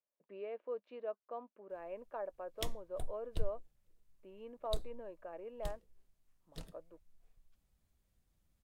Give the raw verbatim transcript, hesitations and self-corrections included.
P F ओची रक्कम पुरायेन काडपाचो म्हजो अर्ज तीन फावटीं न्हयकारिल्ल्यान म्हाका दुख्ख